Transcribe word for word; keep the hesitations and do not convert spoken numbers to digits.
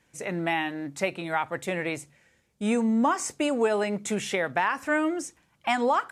In men taking your opportunities, you must be willing to share bathrooms and locker